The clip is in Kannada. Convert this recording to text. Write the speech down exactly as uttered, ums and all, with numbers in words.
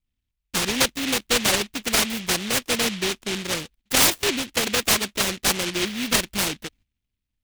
ಪರಿಣತಿ ಮತ್ತೆ ವೈಯಕ್ತಿಕವಾಗಿ ಗಮನ ಕೊಡೋದು ಬೇಕು ಅಂದ್ರೆ ಜಾಸ್ತಿ ದುಡ್ಡು ಕೊಡ್ಬೇಕಾಗತ್ತೆ ಅಂತ ನನಗೆ ಈಗ ಅರ್ಥ ಆಯ್ತು.